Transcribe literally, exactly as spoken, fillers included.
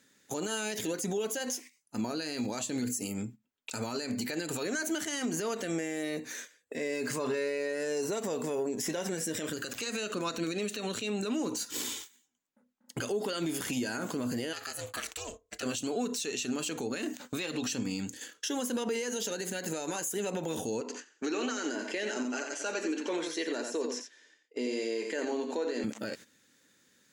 אחרונה התחילו הציבור לצאת, אמר להם, הוא ראה שהם יוצאים, אמר להם, תיקנתם גברים לעצמכם, זהו, אתם אה, אה, כבר, אה, זהו, כבר, כבר סידרתם לעצמכם חלקת קבר, כלומר, אתם מבינים שאתם הולכים למות. ראו כולם בבחייה, כלומר, כנראה רק אז הם קלטו את המשמעות ש, של מה שקורה, וירדו גשמים. שוב עשה בר אליעזר שרד לפני התיבה, אמר עשרים וארבע ברכות, ולא נענה, כן? עשה בעצם את כל מה שצריך לעשות, אה, כן, אמרנו קודם,